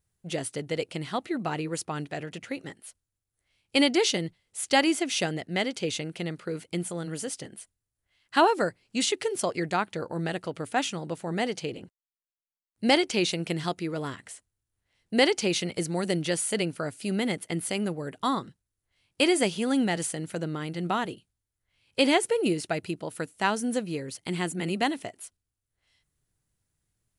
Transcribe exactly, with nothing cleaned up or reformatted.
suggested that it can help your body respond better to treatments. In addition, studies have shown that meditation can improve insulin resistance. However, you should consult your doctor or medical professional before meditating. Meditation can help you relax. Meditation is more than just sitting for a few minutes and saying the word Om. It is a healing medicine for the mind and body. It has been used by people for thousands of years and has many benefits.